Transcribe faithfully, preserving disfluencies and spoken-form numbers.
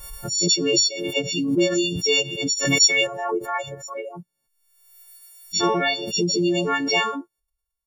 A situation that you really dig into the material that I'm writing for you. So ready to continue on down?